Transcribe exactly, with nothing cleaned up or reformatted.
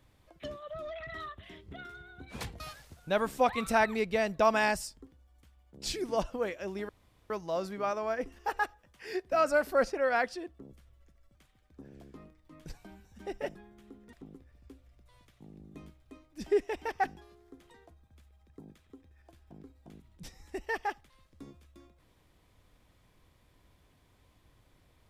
Never fucking tag me again, dumbass. She lo Wait, Alira loves me, by the way. That was our first interaction.